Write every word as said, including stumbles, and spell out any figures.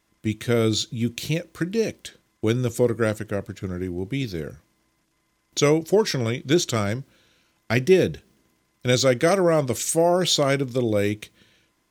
because you can't predict when the photographic opportunity will be there. So fortunately, this time I did. And as I got around the far side of the lake,